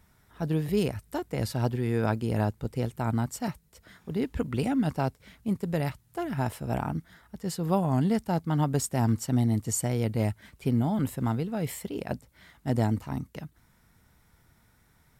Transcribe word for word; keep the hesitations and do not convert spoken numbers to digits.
Hade du vetat det så hade du ju agerat på ett helt annat sätt. Och det är problemet att vi inte berättar det här för varann. Att det är så vanligt att man har bestämt sig men inte säger det till någon för man vill vara i fred med den tanken.